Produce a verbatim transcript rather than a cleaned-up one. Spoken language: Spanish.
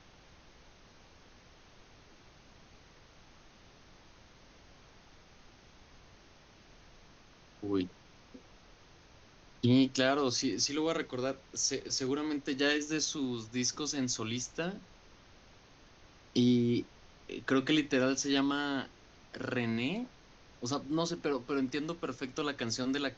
Uy. Sí, claro, sí, sí lo voy a recordar. Se- seguramente ya es de sus discos en solista y eh, creo que literal se llama René. O sea, no sé, pero, pero entiendo perfecto la canción de la